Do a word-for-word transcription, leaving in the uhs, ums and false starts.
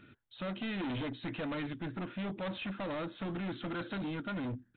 Só que, já que você quer mais hipertrofia, eu posso te falar sobre, sobre essa linha também.